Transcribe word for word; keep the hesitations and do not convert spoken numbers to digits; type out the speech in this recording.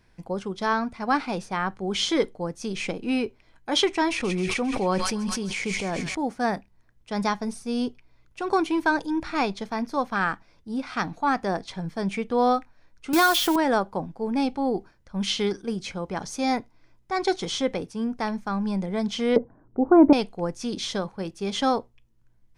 美国主张台湾海峡不是国际水域，而是专属于中国经济区的一部分。专家分析，中共军方鹰派这番做法以喊话的成分居多，主要是为了巩固内部，同时力求表现。但这只是北京单方面的认知，不会被国际社会接受。